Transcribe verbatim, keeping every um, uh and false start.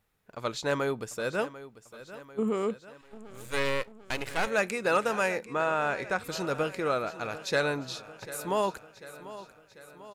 אבל שניהם היו בסדר. ואני חייב להגיד, אני לא יודע מה איתך, לפני שנדבר כאילו על הצ'אלנג' עצמו,